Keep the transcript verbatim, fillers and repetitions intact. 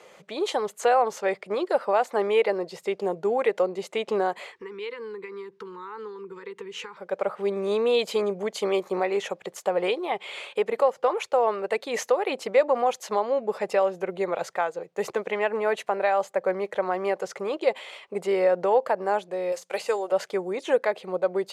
Пинчон в целом в своих книгах вас намеренно действительно дурит, он действительно намеренно нагоняет туману, он говорит о вещах, о которых вы не имеете и не будете иметь ни малейшего представления. И прикол в том, что такие истории тебе бы, может, самому бы хотелось другим рассказывать. То есть, например, мне очень понравился такой микромомент из книги, где Док однажды спросил у доски Уиджи, как ему добыть